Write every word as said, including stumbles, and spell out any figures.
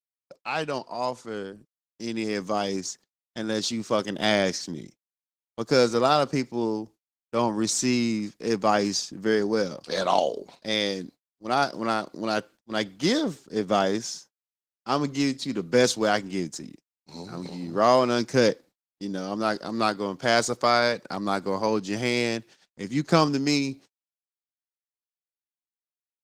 I don't offer any advice unless you fucking ask me, because a lot of people don't receive advice very well at all. And when I when I when I when I give advice, I'm gonna give it to you the best way I can give it to you. Mm-hmm. I'm gonna give you raw and uncut. You know, I'm not I'm not gonna pacify it. I'm not gonna hold your hand. If you come to me